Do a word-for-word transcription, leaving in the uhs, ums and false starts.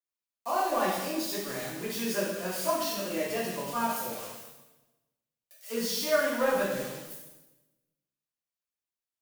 Unlike Instagram, which is a, a functionally identical platform, is sharing revenue